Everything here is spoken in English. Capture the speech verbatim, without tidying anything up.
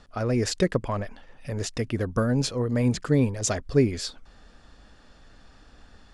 I lay a stick upon it, and the stick either burns or remains green as I please.